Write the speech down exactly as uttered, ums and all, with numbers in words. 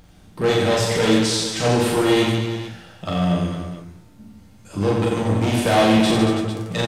Great health traits, trouble-free, um, a little bit more beef value to it.